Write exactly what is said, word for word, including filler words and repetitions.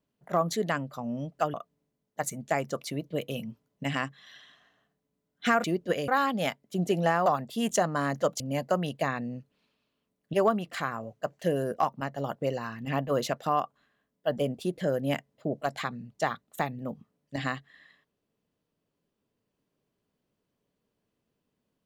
ร้องชื่อดังของเกาหลีตัดสินใจจบชีวิตตัวเองนะคะห้าชีวิตตัวเองร่าเนี่ยจริงๆแล้วก่อนที่จะมาจบสิ่งนี้ก็มีการเรียกว่ามีข่าวกับเธอออกมาตลอดเวลานะคะโดยเฉพาะประเด็นที่เธอเนี่ยถูกกระทำจากแฟนหนุ่มนะคะ